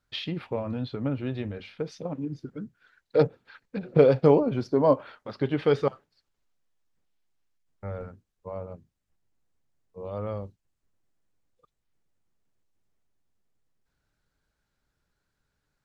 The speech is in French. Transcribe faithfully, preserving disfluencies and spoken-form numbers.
chiffres en une semaine. Je lui dis, mais je fais ça en une semaine. Ouais, justement, parce que tu fais ça. Euh, voilà, voilà.